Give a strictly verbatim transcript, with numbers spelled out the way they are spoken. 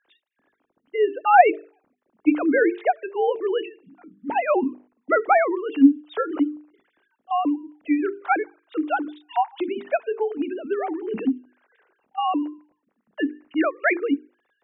is I become very skeptical of religion. My own, my own religion, certainly. Um, they're kind of sometimes taught to be skeptical even of their own religion. Um, and, you know, frankly,